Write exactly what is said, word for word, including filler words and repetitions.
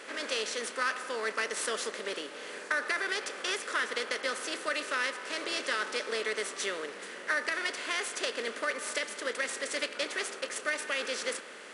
Recommendations brought forward by the Social Committee. Our government is confident that Bill C forty-five can be adopted later this June. Our government has taken important steps to address specific interests expressed by Indigenous